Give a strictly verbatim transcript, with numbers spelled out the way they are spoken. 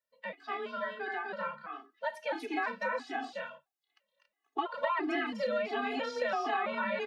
at calling marco demo dot com. Let's get you back to the show. Welcome back to the two eighty Show.